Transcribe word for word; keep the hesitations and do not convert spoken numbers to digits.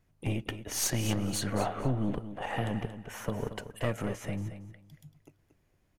It seems Rahul had thought everything